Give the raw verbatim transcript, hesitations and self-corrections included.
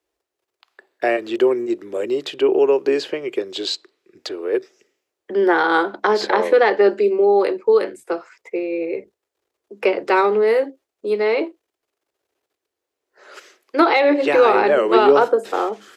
And you don't need money to do all of these things. You can just do it. Nah, I so, I feel like there'd be more important stuff to get down with, you know? Not everything yeah, you want, but other stuff.